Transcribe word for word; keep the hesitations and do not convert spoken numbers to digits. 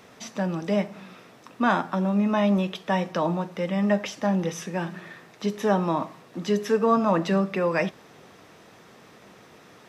したので、まあ、あのお見舞いに行きたいと思って連絡したんですが、実はもう術後の状況が